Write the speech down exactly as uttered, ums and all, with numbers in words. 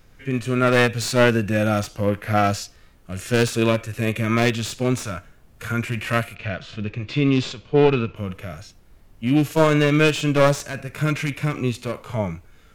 Into another episode of the Dead Ass Podcast. I'd firstly like to thank our major sponsor, Country Trucker Caps, for the continued support of the podcast. You will find their merchandise at the country companies dot com,